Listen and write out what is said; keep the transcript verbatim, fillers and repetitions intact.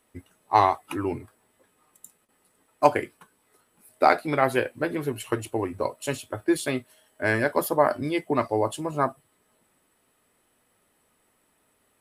A Lun. Ok. W takim razie będziemy sobie przechodzić powoli do części praktycznej. Jako osoba nie kuna poła, czy można